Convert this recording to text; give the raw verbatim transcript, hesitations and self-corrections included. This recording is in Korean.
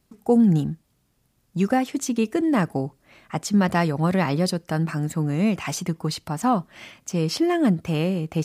꽁님, 육아휴직이 끝나고 아침마다 영어를 알려줬던 방송을 다시 듣고 싶어서 제 신랑한테 대신